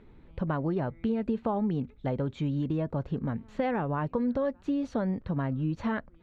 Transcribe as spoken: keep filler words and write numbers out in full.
同埋會由邊一啲方面嚟到注意呢一個貼文。Sarah 話咁多資訊同埋預測，